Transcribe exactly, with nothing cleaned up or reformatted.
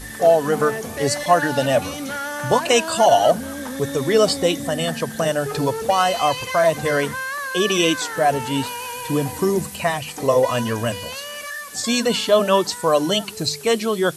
Fall River is harder than ever. Book a call with the Real Estate Financial Planner to apply our proprietary eighty-eight strategies to improve cash flow on your rentals. See the show notes for a link to schedule your